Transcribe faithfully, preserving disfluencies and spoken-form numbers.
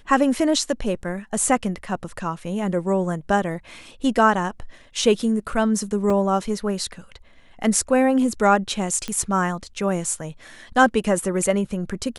Having finished the paper, a second cup of coffee, and a roll and butter, he got up, shaking the crumbs of the roll off his waistcoat, and squaring his broad chest he smiled joyously, not because there was anything particular